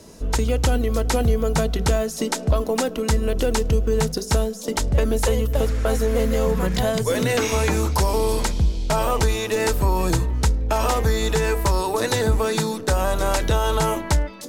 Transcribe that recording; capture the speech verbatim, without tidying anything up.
See your twenty, my twenty, man got to dance it. One go to Lina, turn it to be less to sunset. Let me say you first passing when you're my task. Whenever you call, I'll be there for you. I'll be there for whenever you dana dana.